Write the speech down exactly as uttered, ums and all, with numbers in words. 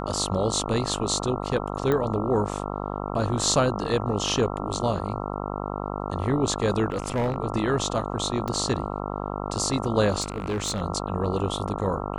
A small space was still kept clear on the wharf by whose side the admiral's ship was lying, and here was gathered a throng of the aristocracy of the city to see the last of their sons and relatives of the guard.